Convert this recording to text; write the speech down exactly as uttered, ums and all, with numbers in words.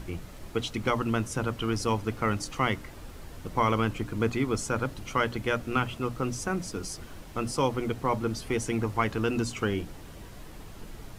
which the government set up to resolve the current strike. The parliamentary committee was set up to try to get national consensus on solving the problems facing the vital industry.